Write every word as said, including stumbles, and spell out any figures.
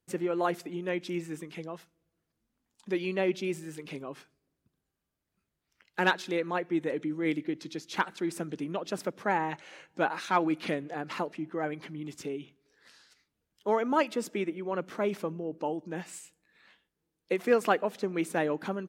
of your life that you know Jesus isn't king of? That you know Jesus isn't king of? And actually, it might be that it'd be really good to just chat through somebody, not just for prayer, but how we can um, help you grow in community. Or it might just be that you want to pray for more boldness. It feels like often we say, oh, come and